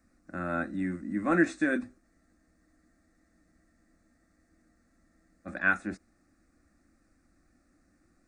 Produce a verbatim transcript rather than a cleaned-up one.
uh, you've, you've understood of Ather's